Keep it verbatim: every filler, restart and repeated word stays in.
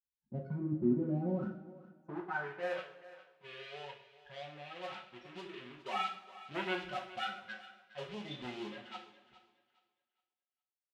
แต่ใครมันซื้อไปแล้วอ่ะซื้อไปก็โอ้แพงแล้วอ่ะไปซื้อที่อื่นดีกว่าไม่เล่นกับไอ้ที่ดีๆนะครับ